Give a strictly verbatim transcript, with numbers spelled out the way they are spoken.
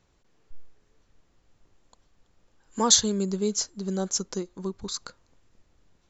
маша и медведь двенадцатый выпуск